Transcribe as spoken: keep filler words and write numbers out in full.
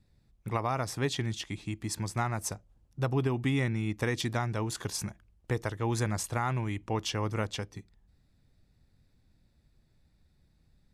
glavara svećeničkih i pismoznanaca, da bude ubijen i treći dan da uskrsne. Petar ga uze na stranu i poče odvraćati.